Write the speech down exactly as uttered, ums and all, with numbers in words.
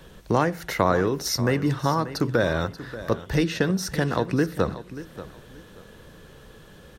Life trials may be hard to bear, but patience can outlive them.